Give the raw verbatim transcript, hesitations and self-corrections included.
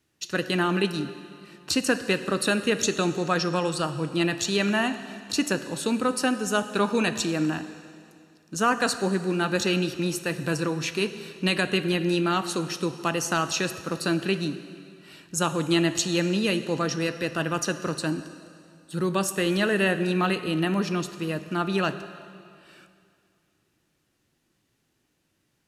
čtvrtinám lidí. třicet pět procent je přitom považovalo za hodně nepříjemné, třicet osm procent za trochu nepříjemné. Zákaz pohybu na veřejných místech bez roušky negativně vnímá v součtu padesát šest procent lidí. Za hodně nepříjemný jej považuje dvacet pět procent. Zhruba stejně lidé vnímali i nemožnost vyjet na výlet.